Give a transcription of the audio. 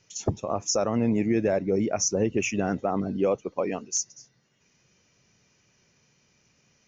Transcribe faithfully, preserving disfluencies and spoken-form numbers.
تا افسران نیروی دریایی اسلحه کشیدند و عملیات به پایان رسید.